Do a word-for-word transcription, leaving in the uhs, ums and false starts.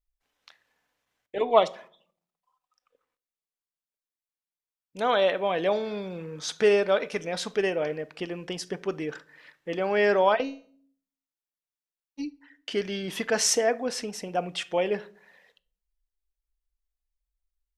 Eu gosto. Não, é, bom, ele é um super-herói, que ele não é super-herói, né? Porque ele não tem superpoder. Ele é um herói que ele fica cego, assim, sem dar muito spoiler.